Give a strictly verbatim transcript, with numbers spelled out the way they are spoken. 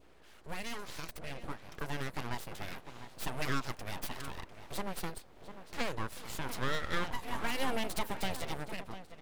Radio has to be important, or they're not going to listen to you. So we all have to be obsessed with it. Does that make sense? Kind of, sort of. Uh, uh, radio means different things to different people.